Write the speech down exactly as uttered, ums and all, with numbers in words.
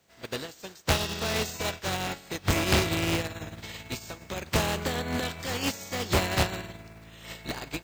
Madalas ang tambay sa cafeteria, isang barkada na kaisaya, laging